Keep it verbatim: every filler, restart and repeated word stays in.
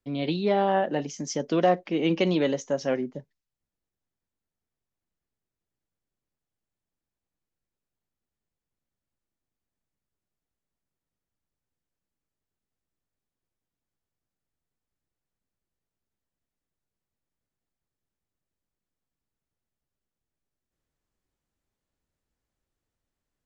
Ingeniería, la licenciatura, ¿qué- ¿en qué nivel estás ahorita?